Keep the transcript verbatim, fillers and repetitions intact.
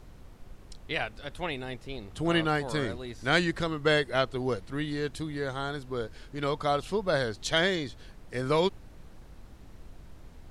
Yeah, uh, twenty nineteen. twenty nineteen. Uh, at least. Now you're coming back after what, three year, two year highness, but you know college football has changed in those.